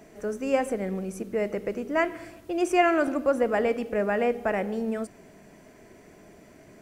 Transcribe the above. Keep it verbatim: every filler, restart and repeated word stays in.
Estos días, en el municipio de Tepetitlán, iniciaron los grupos de ballet y preballet para niños.